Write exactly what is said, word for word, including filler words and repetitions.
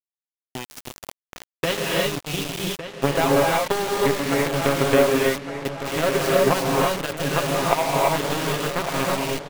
Without your command of the big, notice one that's enough.